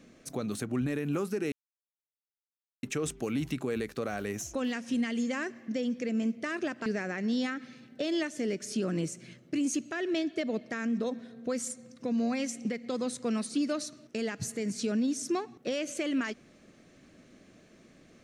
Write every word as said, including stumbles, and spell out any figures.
cuando se vulneren los derechos político-electorales. Con la finalidad de incrementar la ciudadanía en las elecciones, principalmente votando, pues como es de todos conocidos, el abstencionismo es el mayor